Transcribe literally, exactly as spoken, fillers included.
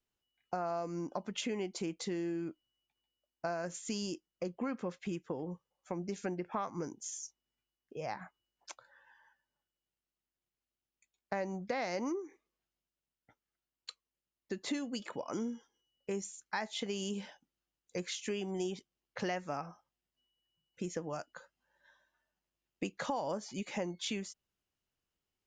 um, opportunity to uh, see a group of people from different departments. Yeah. And then the two-week one is actually extremely clever piece of work, because you can choose